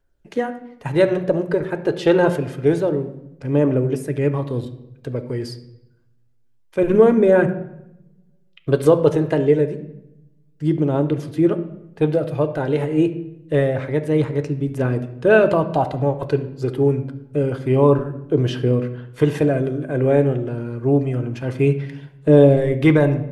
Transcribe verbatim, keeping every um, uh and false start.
يعني تحديدا ان انت ممكن حتى تشيلها في الفريزر، تمام، لو لسه جايبها طازه تبقى كويسه. فالمهم يعني، بتظبط انت الليله دي، تجيب من عنده الفطيره، تبدا تحط عليها ايه، آه حاجات زي حاجات البيتزا عادي، تقطع طماطم، زيتون، آه خيار، آه، مش خيار، فلفل أل- الوان ولا رومي ولا مش عارف ايه، آه جبن.